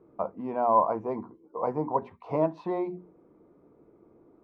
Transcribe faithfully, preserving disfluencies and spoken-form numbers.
Uh, you know, I think I think what you can't see